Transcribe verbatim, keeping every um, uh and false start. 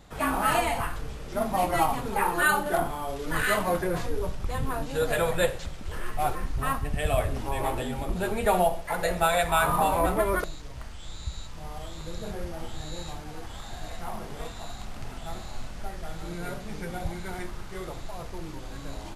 Chấm hầu nào? Chấm hầu Chấm hầu chưa? Chưa thấy đâu đi. À, nhìn thấy rồi. Để làm gì mà đứng cái trong một. Anh tìm ba em ba con lắm. Cái sự là những cái tiêu độc